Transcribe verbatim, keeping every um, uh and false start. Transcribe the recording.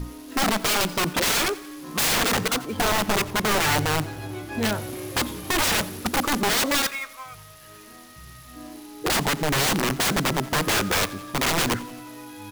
Für die gar nicht so toll, weil wie gesagt, ich habe eine gute Lage. Ja. Guten Morgen, meine Lieben. Ja, guten Morgen. Danke, dass ich da sein darf. Ich bin angekommen.